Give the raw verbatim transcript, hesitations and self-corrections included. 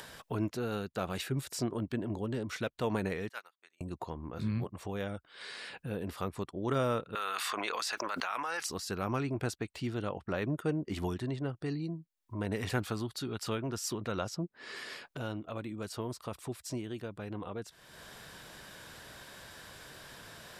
Und äh, da war ich fünfzehn und bin im Grunde im Schlepptau meiner Eltern nach Berlin gekommen. Also mhm. wir wohnten vorher äh, in Frankfurt-Oder. Äh, von mir aus hätten wir damals, aus der damaligen Perspektive, da auch bleiben können. Ich wollte nicht nach Berlin. Meine Eltern versucht zu überzeugen, das zu unterlassen. Ähm, aber die Überzeugungskraft fünfzehnjähriger bei einem Arbeits...